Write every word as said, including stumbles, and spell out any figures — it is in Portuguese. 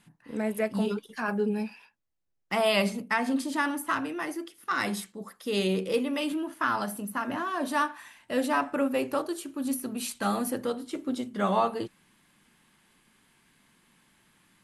Mas é E complicado, né? é, a gente já não sabe mais o que faz, porque ele mesmo fala assim, sabe? Ah, eu já, eu já provei todo tipo de substância, todo tipo de droga.